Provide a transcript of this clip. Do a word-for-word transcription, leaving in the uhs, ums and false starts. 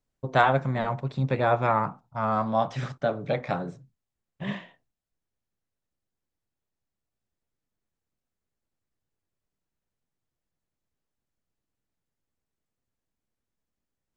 Voltava, caminhava um pouquinho, pegava a, a moto e voltava pra casa.